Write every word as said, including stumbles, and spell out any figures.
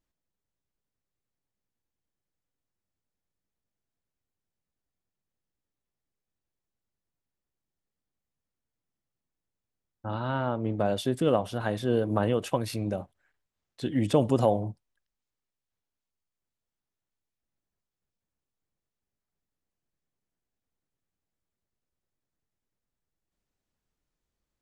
啊，明白了，所以这个老师还是蛮有创新的，就与众不同。